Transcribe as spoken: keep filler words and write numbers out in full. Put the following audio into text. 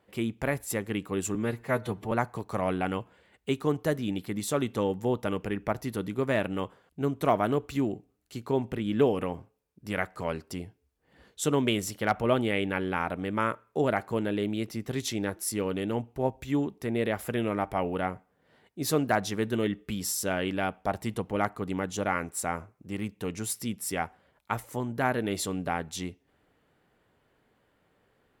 che i prezzi agricoli sul mercato polacco crollano e i contadini che di solito votano per il partito di governo non trovano più chi compri i loro di raccolti. Sono mesi che la Polonia è in allarme, ma ora con le mietitrici in azione non può più tenere a freno la paura. I sondaggi vedono il P I S, il partito polacco di maggioranza, diritto e giustizia, affondare nei sondaggi.